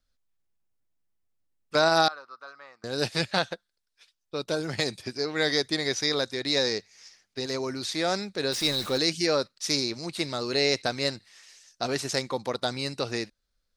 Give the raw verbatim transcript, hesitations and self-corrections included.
Claro, totalmente. Totalmente. Es uno que tiene que seguir la teoría de, de la evolución, pero sí, en el colegio, sí, mucha inmadurez también. A veces hay comportamientos de